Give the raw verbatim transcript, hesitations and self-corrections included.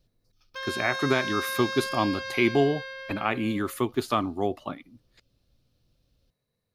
Because after that, you're focused on the table, and that is you're focused on role-playing.